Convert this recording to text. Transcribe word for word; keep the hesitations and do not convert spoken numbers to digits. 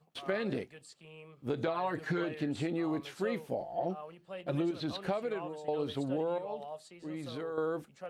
spending. Uh, good scheme. The dollar uh, could players. continue um, its free fall so, uh, and lose its coveted role as the world reserve